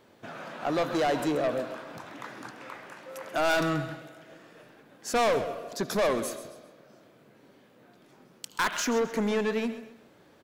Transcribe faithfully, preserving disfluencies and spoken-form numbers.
I love the idea of it. Um, so, to close, actual community